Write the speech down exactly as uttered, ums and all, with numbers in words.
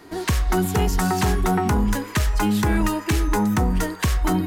我最想见的某人，其实我并不否认，我